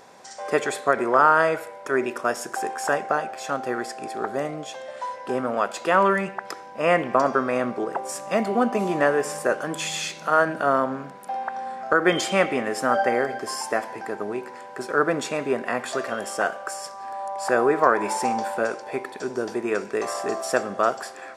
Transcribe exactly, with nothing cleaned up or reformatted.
Tetris Party Live, three D Classics Excitebike, Shantae Risky's Revenge, Game and Watch Gallery, and Bomberman Blitz. And one thing you notice is that un un um, Urban Champion is not there. This is staff pick of the week, because Urban Champion actually kind of sucks. So we've already seen picked the video of this. It's seven bucks.